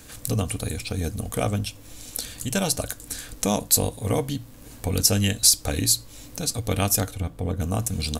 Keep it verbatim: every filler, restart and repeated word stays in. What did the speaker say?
Dodam tutaj jeszcze jedną krawędź. I teraz tak, to co robi polecenie space, to jest operacja, która polega na tym, że na